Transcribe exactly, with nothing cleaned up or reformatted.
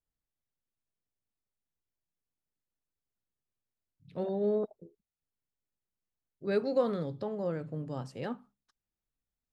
어, 외국어는 어떤 거를 공부하세요?